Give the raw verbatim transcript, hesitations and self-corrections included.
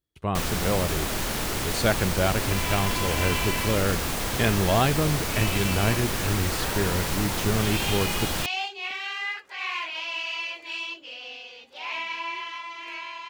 responsibility. The Second Vatican Council has declared, enlivened and united in the Spirit, we journey towards the